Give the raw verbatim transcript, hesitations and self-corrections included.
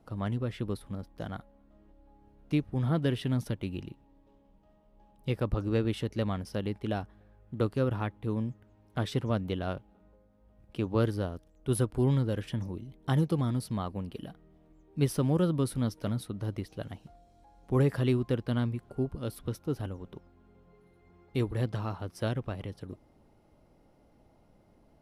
कमानीपाशी बसून असताना ती पुन्हा दर्शनासाठी गेली. एका भगव्या वेशातल्या माणसाने तिला डोक्यावर हात ठेवून आशीर्वाद दिला की वर जा, तुझं पूर्ण दर्शन होईल. आणि तो माणूस मागून गेला. मी समोरच बसून असताना सुद्धा दिसला नाही. पुढे खाली उतरताना मी खूप अस्वस्थ झालो होतो. एवढ्या दहा हजार पायऱ्या चढू